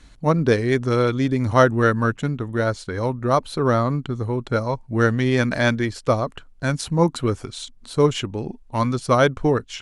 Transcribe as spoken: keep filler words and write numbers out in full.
One day, the leading hardware merchant of Grassdale drops around to the hotel where me and Andy stopped and smokes with us, sociable, on the side porch.